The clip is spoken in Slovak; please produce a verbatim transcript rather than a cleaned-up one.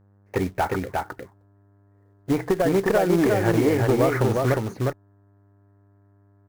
tri takto. takto. Nech teda nekráľuje hriech vo vašom smrti,